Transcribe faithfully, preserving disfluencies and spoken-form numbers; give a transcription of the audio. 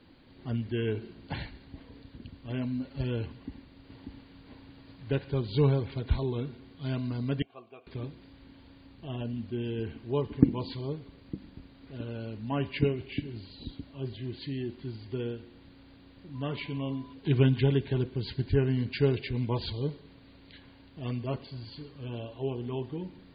And uh, I am uh, Doctor Zoher Fathallah. I am a medical doctor and uh, work in Basra. Uh, my church is, as you see, it is the National Evangelical Presbyterian Church in Basra, and that is uh, our logo.